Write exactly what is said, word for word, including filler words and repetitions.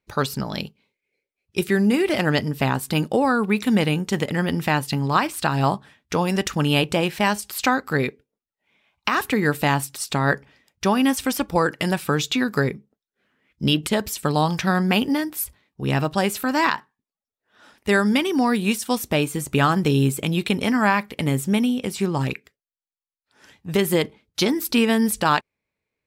personally. If you're new to intermittent fasting or recommitting to the intermittent fasting lifestyle, join the twenty-eight day Fast Start group. After your fast start, join us for support in the first year group. Need tips for long-term maintenance? We have a place for that. There are many more useful spaces beyond these, and you can interact in as many as you like. Visit jen stevens dot com